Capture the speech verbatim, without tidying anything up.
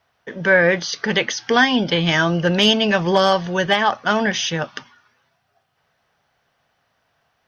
birds could explain to him the meaning of love without ownership.